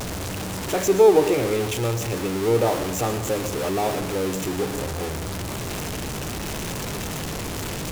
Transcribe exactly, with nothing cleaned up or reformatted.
Flexible working arrangements have been rolled out in some firms to allow employees to work from home.